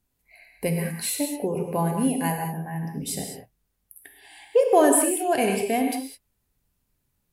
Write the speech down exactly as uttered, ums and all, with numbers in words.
به نقش قربانی علاقه‌مند میشه. یه بازی رو اریک بنت